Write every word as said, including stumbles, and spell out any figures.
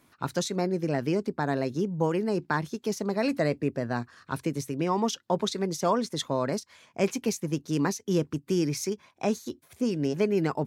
Αυτό σημαίνει δηλαδή ότι η παραλλαγή μπορεί να υπάρχει και σε μεγαλύτερα επίπεδα. Αυτή τη στιγμή όμως, όπως συμβαίνει σε όλες τις χώρες, έτσι και στη δική μας, η επιτήρηση έχει φθήνει. Δεν είναι ο